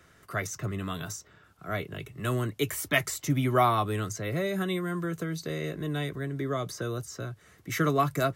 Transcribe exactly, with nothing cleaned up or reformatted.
Christ coming among us. All right, like, no one expects to be robbed. We don't say, hey, honey, remember Thursday at midnight, we're going to be robbed, so let's uh, be sure to lock up